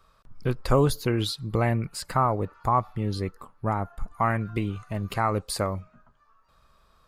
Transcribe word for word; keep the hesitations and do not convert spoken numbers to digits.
The Toasters blend ska with pop music, rap, R and B, and calypso.